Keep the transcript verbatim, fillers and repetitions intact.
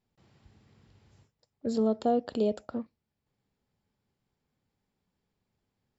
золотая клетка